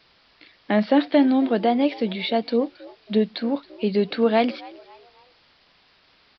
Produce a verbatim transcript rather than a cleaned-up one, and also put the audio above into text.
Un certain nombre d'annexes du château, de tours et de tourelles